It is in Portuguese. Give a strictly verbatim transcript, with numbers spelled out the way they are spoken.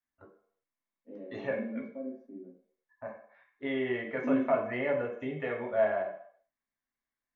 É, é muito parecido. E questão de E, fazenda, assim, tem algum. É,